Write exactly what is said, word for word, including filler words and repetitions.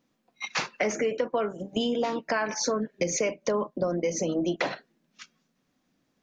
Escrito por Dylan Carlson, excepto donde se indica.